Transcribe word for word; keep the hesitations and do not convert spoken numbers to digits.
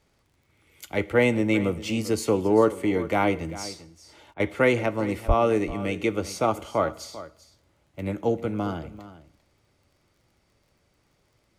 I pray in the name of Jesus, O Lord, for your guidance. I pray, Heavenly Father, that you may give us soft hearts and an open mind.